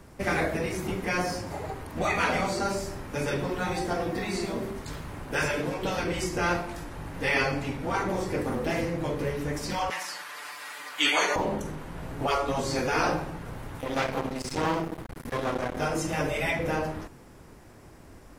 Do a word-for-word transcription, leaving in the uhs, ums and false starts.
Características muy valiosas desde el punto de vista nutricio, desde el punto de vista de anticuerpos que protegen contra infecciones. Y bueno, cuando se da en la condición de la lactancia directa,